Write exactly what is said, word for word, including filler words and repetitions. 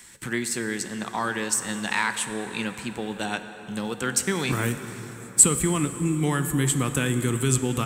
producers and the artists and the actual, you know, people that know what they're doing. Right. So if you want more information about that, you can go to visible dot